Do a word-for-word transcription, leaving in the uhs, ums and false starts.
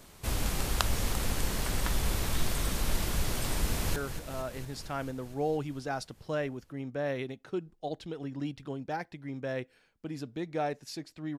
Uh, in his time and the role he was asked to play with Green Bay, and it could ultimately lead to going back to Green Bay, but he's a big guy at the six three